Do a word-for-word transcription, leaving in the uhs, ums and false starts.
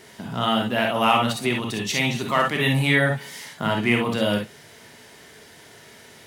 uh, that allowed us to be able to change the carpet in here, uh, to be able to